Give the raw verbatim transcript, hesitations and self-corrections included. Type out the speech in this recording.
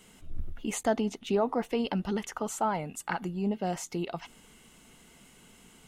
He studied geography and political science at the University of